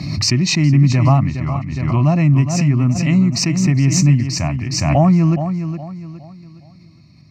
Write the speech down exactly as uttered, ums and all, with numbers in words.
Yükseliş eğilimi devam ediyor. Dolar endeksi yılın en yüksek seviyesine yükseldi. on yıllık